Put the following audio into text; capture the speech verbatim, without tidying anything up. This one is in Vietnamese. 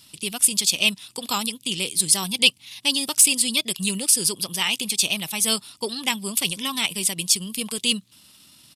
Tiêm vaccine cho trẻ em cũng có những tỷ lệ rủi ro nhất định. Ngay như vaccine duy nhất được nhiều nước sử dụng rộng rãi tiêm cho trẻ em là Pfizer cũng đang vướng phải những lo ngại gây ra biến chứng viêm cơ tim.